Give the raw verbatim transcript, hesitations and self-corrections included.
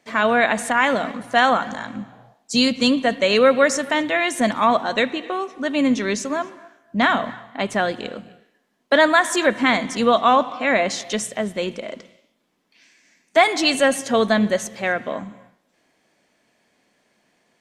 Tower Asylum fell on them. Do you think that they were worse offenders than all other people living in Jerusalem? No, I tell you. But unless you repent, you will all perish just as they did. Then Jesus told them this parable.